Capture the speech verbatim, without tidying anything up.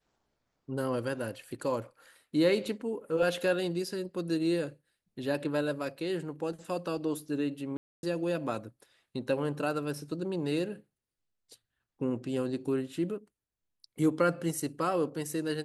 Não, é verdade, fica ótimo. E aí, tipo, eu acho que além disso a gente poderia, já que vai levar queijo, não pode faltar o doce de leite de Minas e a goiabada. Então a entrada vai ser toda mineira, com o pinhão de Curitiba. E o prato principal, eu pensei na gente